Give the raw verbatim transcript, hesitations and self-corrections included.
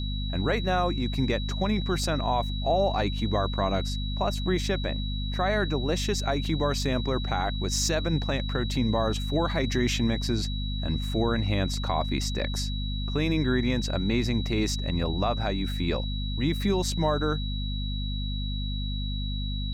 And right now, you can get twenty percent off all I Q Bar products, plus free shipping. Try our delicious I Q Bar sampler pack with seven plant protein bars, four hydration mixes, and four enhanced coffee sticks. Clean ingredients, amazing taste, and you'll love how you feel. Refuel smarter.